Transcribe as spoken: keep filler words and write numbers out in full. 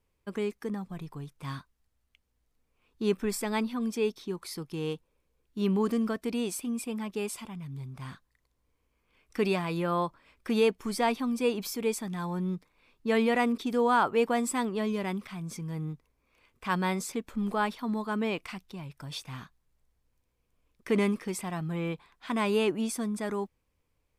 을 끊어버리고 있다. 이 불쌍한 형제의 기억 속에 이 모든 것들이 생생하게 살아남는다. 그리하여 그의 부자 형제의 입술에서 나온 열렬한 기도와 외관상 열렬한 간증은 다만 슬픔과 혐오감을 갖게 할 것이다. 그는 그 사람을 하나의 위선자로